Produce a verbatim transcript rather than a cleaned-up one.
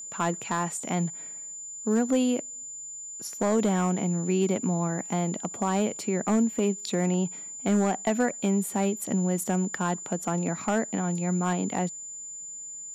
podcast and really slow down and read it more and apply it to your own faith journey and whatever insights and wisdom God puts on your heart and on your mind as